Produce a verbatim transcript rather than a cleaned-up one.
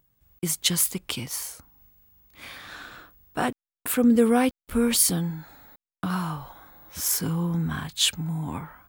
is just a kiss. But from the right person, oh, so much more.